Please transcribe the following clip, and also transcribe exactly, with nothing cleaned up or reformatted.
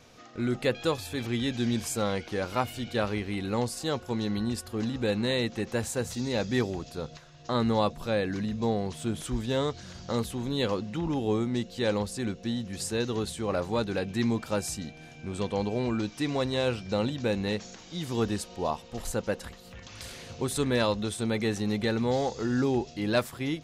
Le quatorze février deux mille cinq, Rafik Hariri, l'ancien Premier ministre libanais, était assassiné à Beyrouth. Un an après, le Liban se souvient, un souvenir douloureux mais qui a lancé le pays du Cèdre sur la voie de la démocratie. Nous entendrons le témoignage d'un Libanais ivre d'espoir pour sa patrie. Au sommaire de ce magazine également, l'eau et l'Afrique.